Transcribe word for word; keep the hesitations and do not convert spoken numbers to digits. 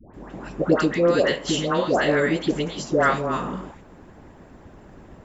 with the girl that she knows that I already finished the drama.